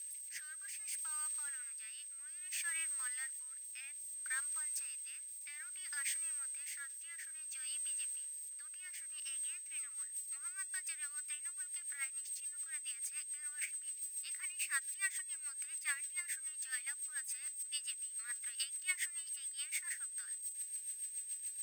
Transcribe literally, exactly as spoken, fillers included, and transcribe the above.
সর্বশেষ পাওয়া ফল অনুযায়ী ময়ূরেশ্বরের মল্লারপুর এক গ্রাম পঞ্চায়েতের তেরোটি আসনের মধ্যে সাতটি আসনে জয়ী বিজেপি, দুটি আসনে এগিয়ে তৃণমূল। মোহাম্মদবাজারেও তৃণমূলকে প্রায় নিশ্চিহ্ন করে দিয়েছে গেরুয়া শিবির। এখানে সাতটি আসনের মধ্যে চারটি আসনে জয়লাভ করেছে বিজেপি, মাত্র একটি আসনেই এগিয়ে শাসক দল।